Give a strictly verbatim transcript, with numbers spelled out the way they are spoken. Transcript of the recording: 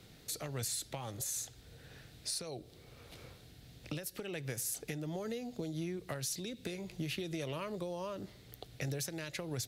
a response. So let's put it like this. In the morning, when you are sleeping, you hear the alarm go on, and there's a natural response.